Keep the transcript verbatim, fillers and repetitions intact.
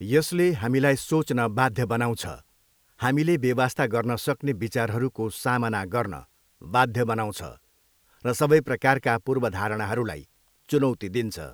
यसले हामीलाई सोच्न बाध्य बनाउँछ, हामीले बेवास्ता गर्न सक्ने विचारहरूको सामना गर्न बाध्य बनाउँछ र सबै प्रकारका पूर्वधारणाहरूलाई चुनौती दिन्छ।